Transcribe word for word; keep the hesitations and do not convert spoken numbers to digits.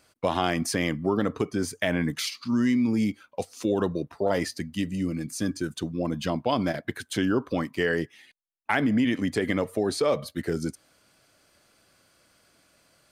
behind saying, we're going to put this at an extremely affordable price to give you an incentive to want to jump on that. Because to your point, Gary, I'm immediately taking up four subs because it's